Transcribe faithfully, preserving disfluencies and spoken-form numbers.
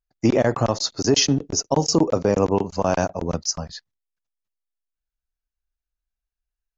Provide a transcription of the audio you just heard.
The aircraft's position is also available via a website.